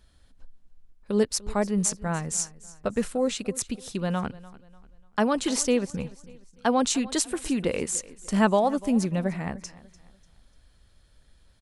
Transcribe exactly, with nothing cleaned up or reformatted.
Her lips parted in surprise, but before she could speak, he went on. I want you to stay with me. I want you, just for a few days, to have all the things you've never had.